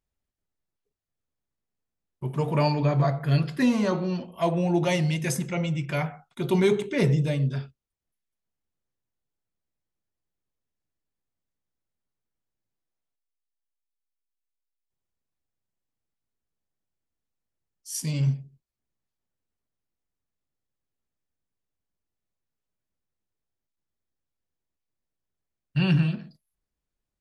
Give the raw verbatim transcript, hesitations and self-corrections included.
Vou procurar um lugar bacana. Tu tem algum, algum lugar em mente assim para me indicar? Porque eu tô meio que perdido ainda. Sim. Uhum.